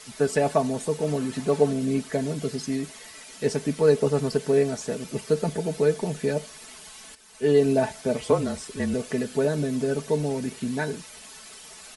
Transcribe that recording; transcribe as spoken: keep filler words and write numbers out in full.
usted sea famoso como Luisito Comunica, ¿no? Entonces sí, ese tipo de cosas no se pueden hacer. Usted tampoco puede confiar en las personas, en lo que le puedan vender como original.